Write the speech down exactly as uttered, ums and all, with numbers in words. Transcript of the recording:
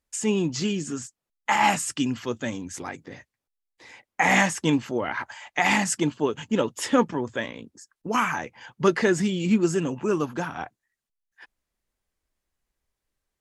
seen Jesus asking for things like that. Asking for, asking for, you know, temporal things. Why? Because he, he was in the will of God.